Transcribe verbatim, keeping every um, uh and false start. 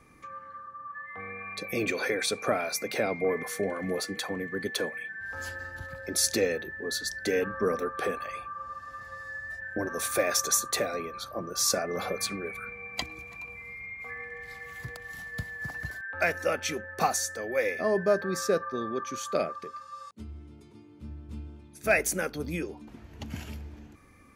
To Angel Hare's surprise, the cowboy before him wasn't Tony Rigatoni. Instead, it was his dead brother Penne, one of the fastest Italians on this side of the Hudson River. I thought you passed away. How about we settle what you started? Fight's not with you.